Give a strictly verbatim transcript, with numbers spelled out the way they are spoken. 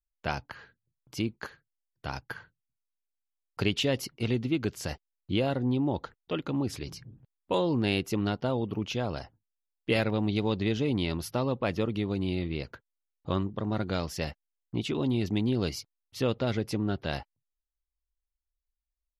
Тик-так, тик-так. Кричать или двигаться Яр не мог, только мыслить. Полная темнота удручала. Первым его движением стало подергивание век. Он проморгался. Ничего не изменилось, все та же темнота.